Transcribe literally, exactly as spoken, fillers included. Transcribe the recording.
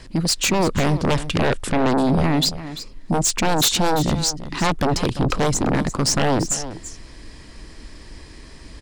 It was true I had left Europe for many years, and strange changes had been taking place in medical science.